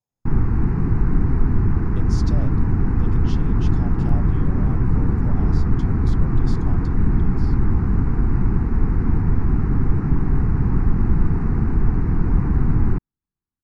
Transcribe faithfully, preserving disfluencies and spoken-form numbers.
Instead, they can change concavity around vertical asymptotes or discontinuities.